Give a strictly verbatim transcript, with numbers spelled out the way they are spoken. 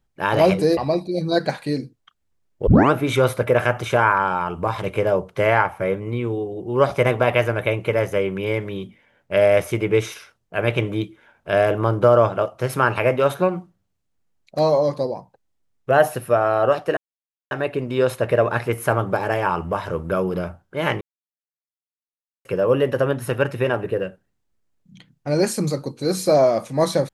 قعدة عملت حلوة. ايه عملت ايه هناك؟ احكي لي. والله مفيش يا اسطى، كده خدت ساعة على البحر كده وبتاع فاهمني، و... ورحت هناك بقى كذا مكان كده زي ميامي، آه سيدي بشر، الأماكن دي، آه المندرة، لو تسمع عن الحاجات دي أصلا. اه اه طبعا. بس فروحت الأماكن دي يا اسطى كده، وأكلة سمك بقى رايقة على البحر والجو ده يعني. كده قول لي أنت، طب أنت سافرت فين قبل كده؟ انا لسه مز- كنت لسه في مصيف